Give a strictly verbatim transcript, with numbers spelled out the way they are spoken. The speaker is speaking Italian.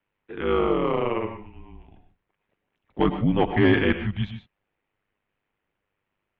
eh, qualcuno che è più disposto